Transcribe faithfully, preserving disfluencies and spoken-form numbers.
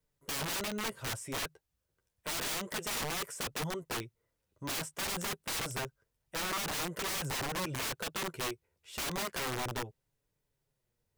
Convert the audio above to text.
पैमाननि में ख़ासियत ऐं रैंक जे अनेक सतहुनि ते मास्तर जे फर्ज़ ऐं उन रैंक लाइ ज़रूरी लियाक़तुनि खे शामिल कयो वेंदो।